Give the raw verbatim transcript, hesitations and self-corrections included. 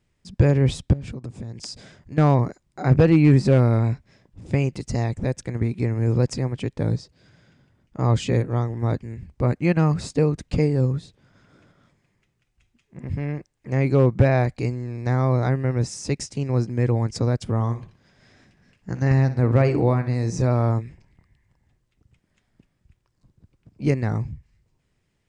It's better special defense. No, I better use uh feint attack. That's gonna be a good move. Let's see how much it does. Oh shit, wrong button. But you know, still K Os. Mhm. Now you go back, and now I remember sixteen was the middle one, so that's wrong. And then the right one is um. You know.